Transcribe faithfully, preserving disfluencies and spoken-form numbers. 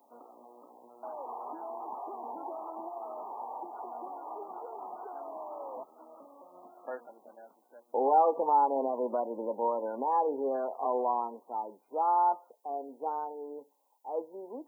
Welcome on in, everybody, to the border. Matty here alongside Josh and Johnny as we